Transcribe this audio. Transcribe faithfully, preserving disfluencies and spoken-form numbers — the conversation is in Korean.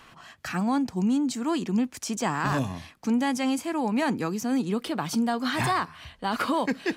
강원 도민주로 이름을 붙이자. 어. 군단장이 새로 오면 여기서는 이렇게 마신다고 하자라고